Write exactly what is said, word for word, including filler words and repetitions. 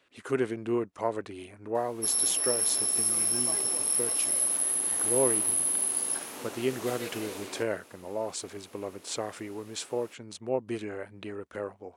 He could have endured poverty, and while this distress had been renewed with virtue, he gloried in it. But the ingratitude of the Turk and the loss of his beloved Safi were misfortunes more bitter and irreparable.